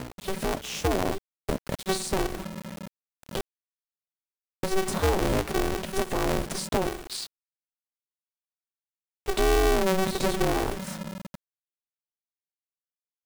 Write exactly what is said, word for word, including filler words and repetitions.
you're not sure what you saw. It was entirely ignorant of the value of the stones. Do you know what it is worth?